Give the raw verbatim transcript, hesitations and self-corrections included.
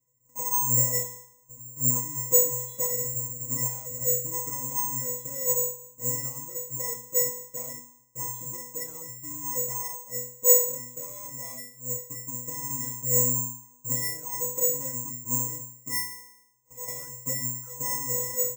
On the mountain stage site, we have a deeper, loamier soil, and then on this low stage site, once you get down to about a foot or so, about you know, fifty centimeters maybe, then all of a sudden there's this really thick, hard, dense clay layer